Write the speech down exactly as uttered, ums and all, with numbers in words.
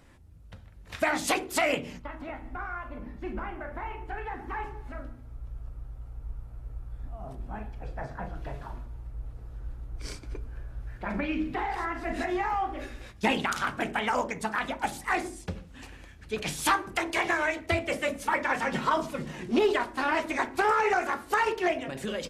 Verschickt sie! Das hier ist Wagen! Sie mein Befehl zu widersetzen! So weit ist das also gekommen. Das Militär hat mich belogen! Jeder hat mich belogen, sogar die S S! Die gesamte Generalität ist nichts weiter als ein Haufen niederträchtiger, treuloser Feiglinge! Mein Führer, ich